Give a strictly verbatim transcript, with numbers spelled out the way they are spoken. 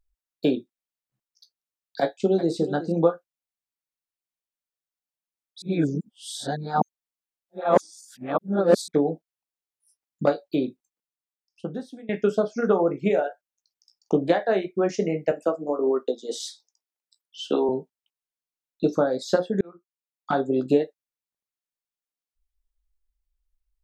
eight. Actually, this is nothing but two by eight. So this we need to substitute over here to get an equation in terms of node voltages. So if I substitute, I will get